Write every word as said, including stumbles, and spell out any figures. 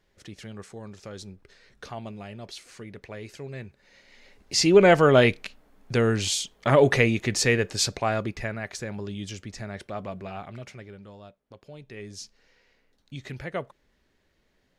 fifty, three hundred, four hundred thousand common lineups free to play thrown in. See, whenever like there's okay, you could say that the supply will be ten x, then will the users be ten x, blah blah blah. I'm not trying to get into all that. The point is, you can pick up